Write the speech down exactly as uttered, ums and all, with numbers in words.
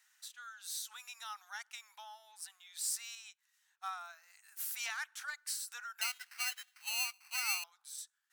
swinging on wrecking balls, and you see uh, theatrics that are done to try to draw crowds